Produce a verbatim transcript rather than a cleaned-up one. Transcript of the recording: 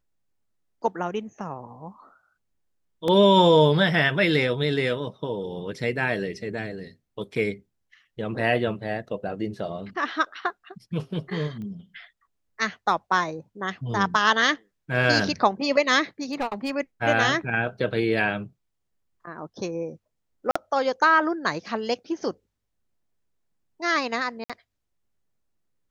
กบเล้าดินสอโอ้ไม่แหไม่เร็วไม่เร็วโอ้โหใช้ได้เลยใช้ได้เลยโอเคยอมแพ้ยอมแพ้กบดาวดินสอ อ่ะต่อไปนะอืมตาปานะอ่าพี่คิดของพี่ไว้นะพี่คิดของพี่ไว้ครัด้วยนะบครับจะพยายามอ่าโอเครถโตโยต้ารุ่นไหนคันเล็กที่สุดง่ายนะอันเนี้ย